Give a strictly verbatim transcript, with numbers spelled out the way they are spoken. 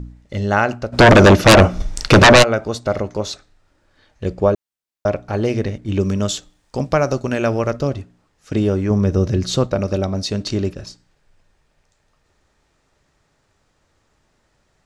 en la alta torre del faro que daba a la costa rocosa, el cual era un lugar alegre y luminoso comparado con el laboratorio frío y húmedo del sótano de la mansión Chiligas.